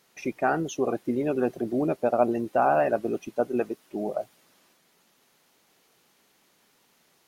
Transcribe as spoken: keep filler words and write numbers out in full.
Chicane sul rettilineo delle tribune per rallentare la velocità delle vetture.